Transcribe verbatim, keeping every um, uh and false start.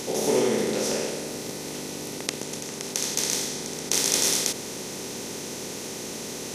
お心がけください。